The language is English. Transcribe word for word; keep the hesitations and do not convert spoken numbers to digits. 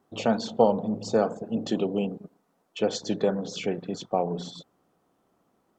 transformed himself into the wind just to demonstrate his powers.